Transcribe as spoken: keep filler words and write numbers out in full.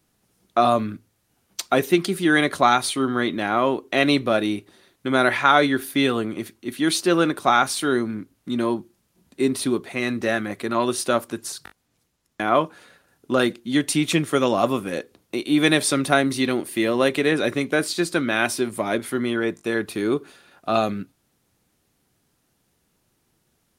Um, I think if you're in a classroom right now, anybody, no matter how you're feeling, if if you're still in a classroom, you know, into a pandemic and all the stuff that's now, like, you're teaching for the love of it. Even if sometimes you don't feel like it is. I think that's just a massive vibe for me right there too. Um,